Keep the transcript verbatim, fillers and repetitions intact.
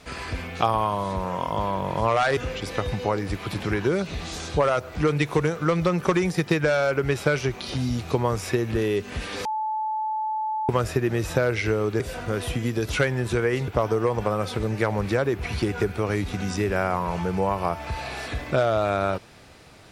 en, en, en live. J'espère qu'on pourra les écouter tous les deux. Voilà, London Calling, London Calling c'était la, le message qui commençait les... commencer les messages au def, euh, suivi de Train in the Vein par de Londres pendant la Seconde Guerre mondiale et puis qui a été un peu réutilisé là en mémoire euh,